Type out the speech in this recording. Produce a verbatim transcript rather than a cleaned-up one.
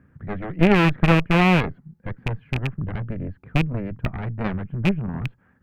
because your ears could help your eyes. Excess sugar from diabetes could lead to eye damage and vision loss,